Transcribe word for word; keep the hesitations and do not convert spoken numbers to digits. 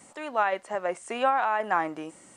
Three lights have a C R I ninety.